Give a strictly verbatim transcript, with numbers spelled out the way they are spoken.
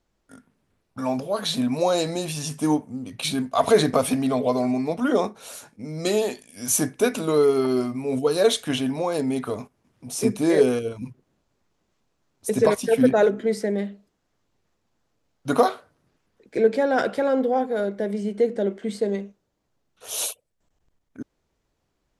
L'endroit que j'ai le moins aimé visiter au... que j'ai- Après, j'ai pas fait mille endroits dans le monde non plus, hein. Mais c'est peut-être le... mon voyage que j'ai le moins aimé, quoi. C'était Ok. euh, Et C'était c'est lequel que tu as particulier. le plus aimé? De quoi? Lequel, quel endroit que tu as visité que tu as le plus aimé?